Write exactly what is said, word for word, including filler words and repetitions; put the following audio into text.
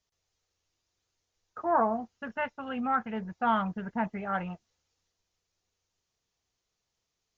Coral successfully marketed the song to the country audience.